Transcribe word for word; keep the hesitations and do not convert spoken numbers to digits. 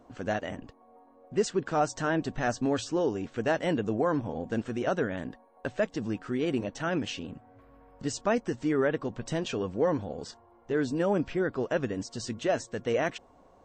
for that end. This would cause time to pass more slowly for that end of the wormhole than for the other end, effectively creating a time machine. Despite the theoretical potential of wormholes, there is no empirical evidence to suggest that they actually